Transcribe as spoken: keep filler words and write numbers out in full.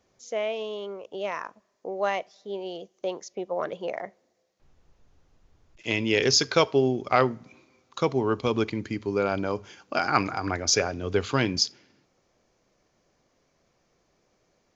saying, yeah, what he thinks people want to hear. And yeah, it's a couple, I, couple of Republican people that I know. Well, I'm, I'm not gonna say I know, they're friends.